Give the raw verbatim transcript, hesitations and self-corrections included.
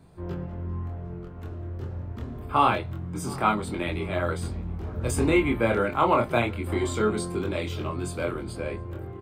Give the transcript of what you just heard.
Hi, this is Congressman Andy Harris. As a Navy veteran, I want to thank you for your service to the nation on this Veterans Day.